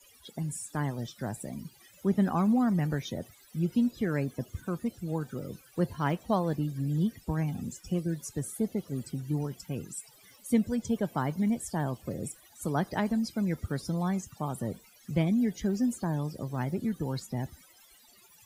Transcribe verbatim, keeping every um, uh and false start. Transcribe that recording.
and stylish dressing. With an Armoire membership, you can curate the perfect wardrobe with high-quality, unique brands tailored specifically to your taste. Simply take a five-minute style quiz, select items from your personalized closet, then your chosen styles arrive at your doorstep